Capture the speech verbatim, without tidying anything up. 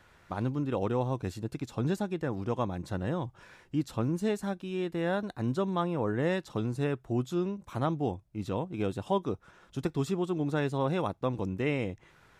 많은 분들이 어려워하고 계시는데 특히 전세 사기에 대한 우려가 많잖아요. 이 전세 사기에 대한 안전망이 원래 전세 보증 반환보이죠. 이게 어제 허그 주택도시보증공사에서 해왔던 건데